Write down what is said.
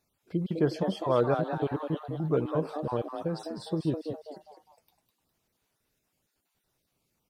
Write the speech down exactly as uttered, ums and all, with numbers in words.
Publication sur la dernière de Leonid Goubanoff dans la presse soviétique.